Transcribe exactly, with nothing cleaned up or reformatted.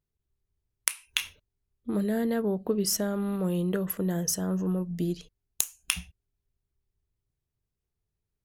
munaana bw'okubisaamu mwenda ofuna nsanvu mu bbiri.